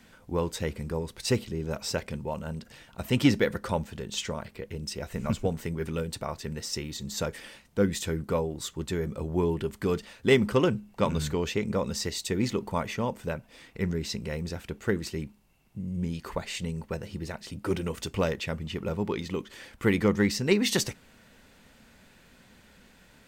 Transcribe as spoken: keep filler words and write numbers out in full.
well-taken goals, particularly that second one. And I think he's a bit of a confident striker, isn't he? I think that's one thing we've learned about him this season. So those two goals will do him a world of good. Liam Cullen got on the mm. score sheet and got an assist too. He's looked quite sharp for them in recent games after previously me questioning whether he was actually good enough to play at Championship level, but he's looked pretty good recently. He was just a